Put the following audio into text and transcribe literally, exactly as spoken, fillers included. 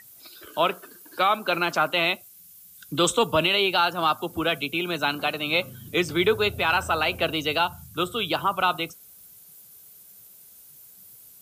और काम करना चाहते हैं। दोस्तों बने रहिएगा, आज हम आपको पूरा डिटेल में जानकारी देंगे। इस वीडियो को एक प्यारा सा लाइक कर दीजिएगा। दोस्तों यहाँ पर आप देख